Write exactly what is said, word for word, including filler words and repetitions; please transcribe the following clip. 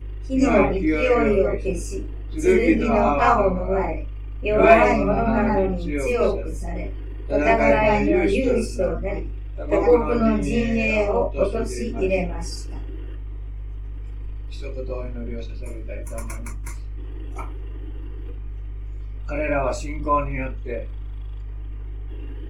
火の勢いを消し、剣の刃を逃れ、弱い者などに強くされ、戦いの勇士となり、他国の陣営を陥れました。一言お祈りを捧げたいと思います。彼らは信仰によって